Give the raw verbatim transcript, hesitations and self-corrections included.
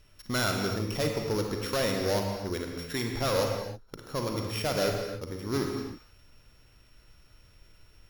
Man was incapable of betraying one who in extreme peril had come under the shadow of his roof.